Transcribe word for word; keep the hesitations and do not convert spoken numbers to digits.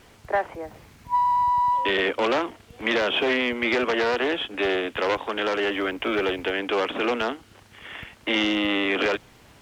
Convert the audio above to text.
Gracias. Eh, hola, mira, soy Miguel Valladares, de trabajo en el área de juventud del Ayuntamiento de Barcelona y real